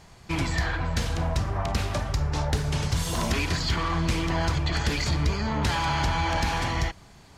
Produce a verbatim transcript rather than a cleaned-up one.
Believe it's strong enough to face a new life.